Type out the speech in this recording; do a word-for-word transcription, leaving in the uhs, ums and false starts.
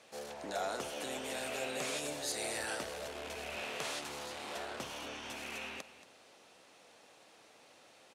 Nothing ever leaves here.